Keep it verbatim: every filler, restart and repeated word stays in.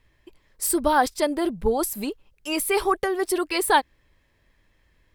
ਸੁਭਾਸ਼ ਚੰਦਰ ਬੋਸ ਵੀ ਇਸੇ ਹੋਟਲ ਵਿੱਚ ਰੁਕੇ ਸਨ।